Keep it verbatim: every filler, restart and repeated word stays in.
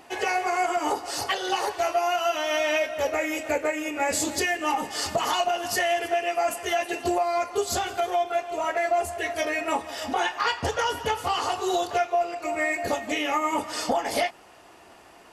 अल्लाह कदई कदई मैं सुचे ना बहावल शेर मेरे वास्ते अज दुआ तुसा करो मैं तुहाडे वास्ते करे ना मैं आठ दस दफा हबूब दे मुल्क वेख गया हुण